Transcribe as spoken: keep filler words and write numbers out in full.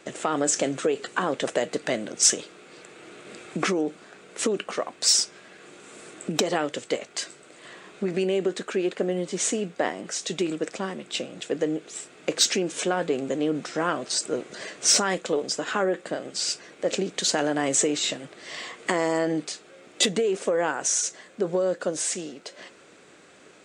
that farmers can break out of that dependency, grow food crops, get out of debt. We've been able to create community seed banks to deal with climate change, with the extreme flooding, the new droughts, the cyclones, the hurricanes that lead to salinization. And today for us, the work on seed